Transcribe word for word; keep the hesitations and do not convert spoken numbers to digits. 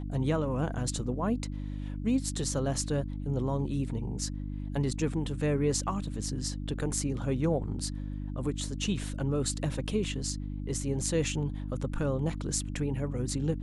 and yellower as to the white, reads to Celesta in the long evenings, and is driven to various artifices to conceal her yawns, of which the chief and most efficacious is the insertion of the pearl necklace between her rosy lips.